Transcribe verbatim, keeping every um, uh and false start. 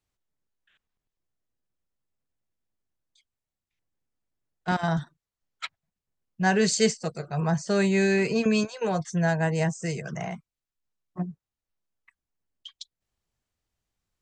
ああ、ナルシストとか、まあそういう意味にもつながりやすいよね。